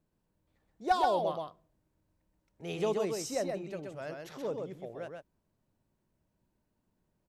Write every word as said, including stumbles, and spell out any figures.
要么你就对献帝政权彻底否认。